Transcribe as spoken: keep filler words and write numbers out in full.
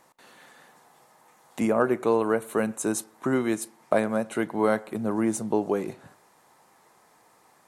The article references previous biometric work in a reasonable way.